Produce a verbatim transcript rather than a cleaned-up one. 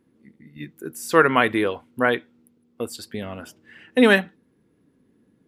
it's sort of my deal, right? Let's just be honest. Anyway,